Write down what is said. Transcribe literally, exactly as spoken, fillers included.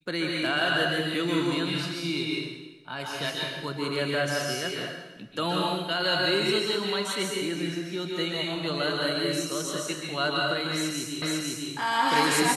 empreitada, né? Pelo menos de achar que poderia dar certo. Então, cada vez eu tenho mais certeza de que eu tenho ao meu lado aí sócio adequado para esse, esse, pra esse